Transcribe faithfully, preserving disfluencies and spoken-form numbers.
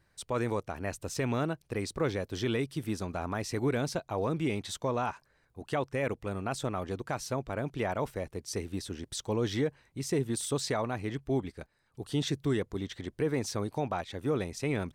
Podem votar nesta semana três projetos de lei que visam dar mais segurança ao ambiente escolar, o que altera o Plano Nacional de Educação para ampliar a oferta de serviços de psicologia e serviço social na rede pública, o que institui a política de prevenção e combate à violência em âmbito